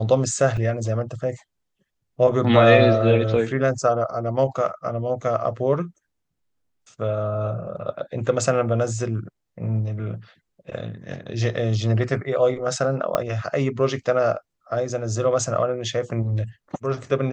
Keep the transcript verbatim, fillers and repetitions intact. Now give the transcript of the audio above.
الموضوع مش سهل يعني زي ما انت فاكر. هو بيبقى هما ايه ازاي طيب؟ فريلانس على على موقع على موقع ابورك. فانت مثلا بنزل ان جنريتيف اي اي مثلا، او اي اي بروجكت انا عايز انزله مثلا، او انا شايف ان البروجكت ده